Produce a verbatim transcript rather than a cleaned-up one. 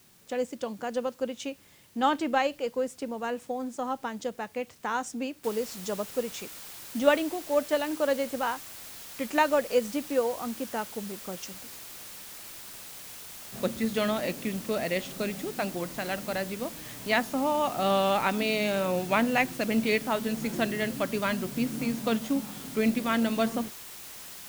चालीस टंका जबत करिछि। नौटी बाइक इक्कीस टी मोबाइल फोन सह पांच पैकेट तास भी पुलिस जबत करिछि। जुआड़ी को कोर्ट चालान करा जायतिबा टिटलागढ़ एसडीपीओ अंकिता कुंभी कहछथि। पच्चीस जन एक्यूज को अरेस्ट करिछु तां कोर्ट चालान करा जिवो। या सह आमे one lakh seventy eight thousand six hundred and forty one rupees seize करछु। Twenty one numbers of